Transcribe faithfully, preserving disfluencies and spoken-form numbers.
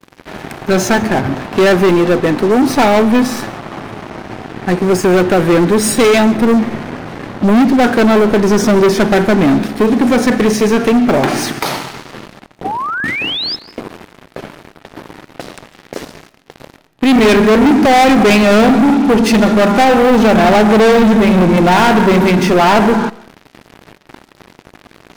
da sacada, que é a Avenida Bento Gonçalves. Aqui você já está vendo o centro. Muito bacana a localização deste apartamento. Tudo que você precisa tem próximo. Primeiro dormitório, bem amplo, cortina porta-luz, janela grande, bem iluminado, bem ventilado.